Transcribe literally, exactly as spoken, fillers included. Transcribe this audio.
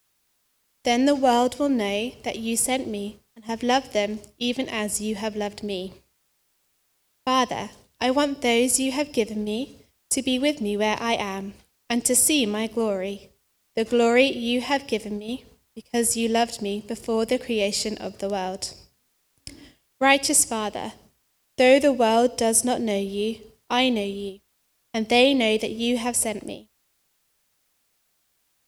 Then the world will know that you sent me and have loved them even as you have loved me. Father, I want those you have given me to be with me where I am, and to see my glory, the glory you have given me, because you loved me before the creation of the world. Righteous Father, though the world does not know you, I know you, and they know that you have sent me.